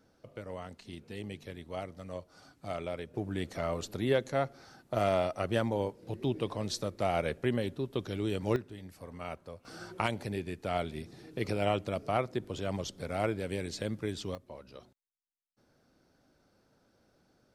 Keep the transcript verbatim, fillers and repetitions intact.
Però anche i temi che riguardano uh, la Repubblica Austriaca. Uh, abbiamo potuto constatare prima di tutto che lui è molto informato anche nei dettagli e che dall'altra parte possiamo sperare di avere sempre il suo appoggio.